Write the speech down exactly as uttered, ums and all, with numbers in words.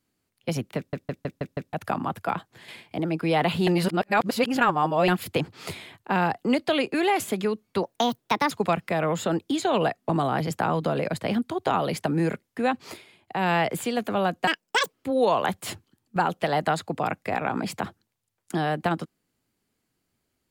ja sitten jatkaa matkaa enemmän kuin jäädä hiin. Nyt oli Ylessä juttu, että taskuparkkeeraus on isolle omalaisista autoilijoista ihan totaalista myrkkyä. Sillä tavalla, että puolet välttelee taskuparkkeeraamista. Tämä on